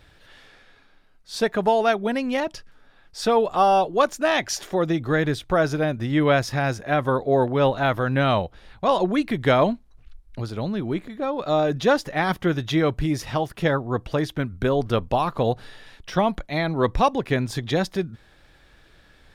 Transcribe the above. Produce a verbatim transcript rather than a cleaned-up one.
Sick of all that winning yet? So uh, what's next for the greatest president the U S has ever or will ever know? Well, a week ago, was it only a week ago? Uh, just after the G O P's healthcare replacement bill debacle, Trump and Republicans suggested